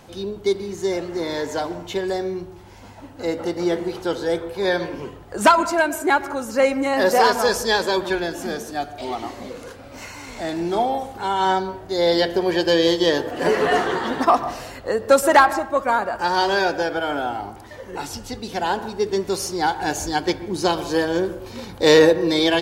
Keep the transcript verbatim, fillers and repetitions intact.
Tím tedy za účelem, tedy jak bych to řekl... Za účelem sňatku zřejmě, že ano. Se, se, za účelem sňatku, ano. No a jak to můžete vědět? No, to se dá předpokládat. Aha, no jo, to je pravda. A sice bych rád, víte, tento sňatek uzavřel nejraději